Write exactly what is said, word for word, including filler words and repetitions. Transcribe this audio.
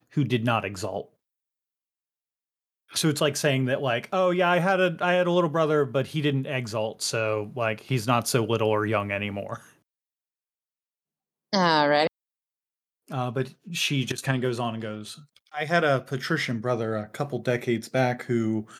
who did not exalt. So it's like saying that, like, oh yeah, I had a I had a little brother, but he didn't exalt, so like he's not so little or young anymore. Alrighty. Uh, but she just kind of goes on and goes, I had a patrician brother a couple decades back who